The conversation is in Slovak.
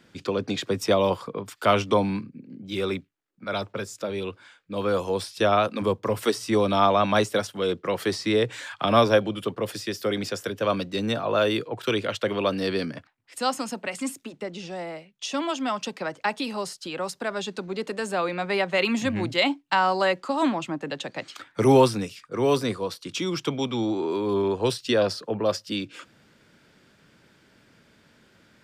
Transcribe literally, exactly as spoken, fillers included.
v týchto letných špeciáloch v každom dieli rád predstavil nového hostia, nového profesionála, majstra svojej profesie a naozaj budú to profesie, s ktorými sa stretávame denne, ale aj o ktorých až tak veľa nevieme. Chcela som sa presne spýtať, že čo môžeme očakávať, akých hostí? Rozpráva, že to bude teda zaujímavé, ja verím, že mm-hmm. bude, ale koho môžeme teda čakať? Rôznych, rôznych hostí. Či už to budú uh, hostia z oblasti